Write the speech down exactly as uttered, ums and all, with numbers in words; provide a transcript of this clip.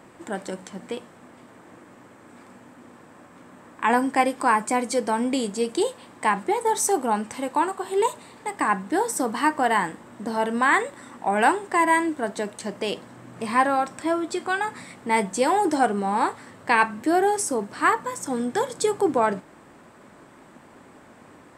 प्रचक्षते। आलंकारिक आचार्य दंडी जे कि काव्यादर्श ग्रंथरे कौन कहले ना काव्य शोभाकरान धर्मान अलंकारान प्रचक्षते। यार अर्थ होची कौन ना जो धर्म काव्यर शोभा बा सौंदर्य को वर्ध